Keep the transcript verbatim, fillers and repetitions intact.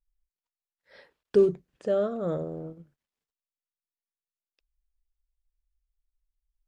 Tutta.